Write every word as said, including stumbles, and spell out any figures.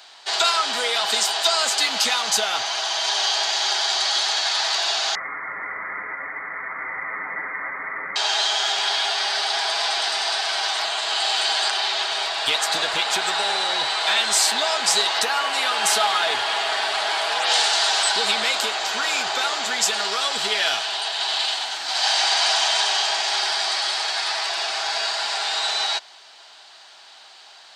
Boundary off his first encounter. Gets to the pitch of the ball and slugs it down the onside. Will he make it three boundaries in a row here?